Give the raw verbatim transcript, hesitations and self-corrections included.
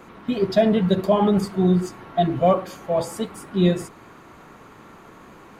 He attended the common schools and worked for six years.